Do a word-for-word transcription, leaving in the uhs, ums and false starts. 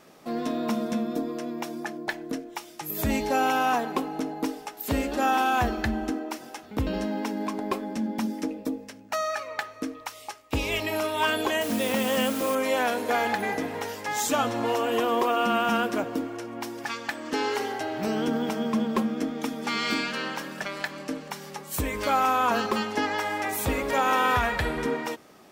Fikani, fikani. Inu amene muyangani samoyo wanga. Fikani.